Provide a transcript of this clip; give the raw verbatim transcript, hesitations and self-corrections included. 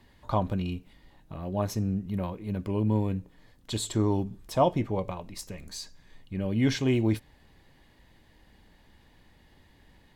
company uh, once in, you know, in a blue moon, just to tell people about these things. You know, usually we